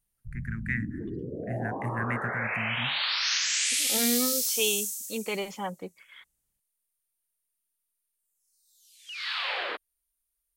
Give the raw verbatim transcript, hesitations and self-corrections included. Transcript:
que creo que es la, es la meta para todos, ¿no? Mm, sí, interesante.